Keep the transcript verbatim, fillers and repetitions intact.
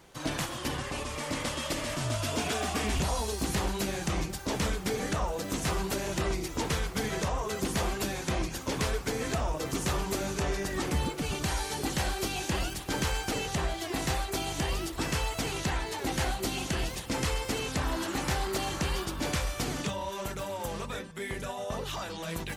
Highlight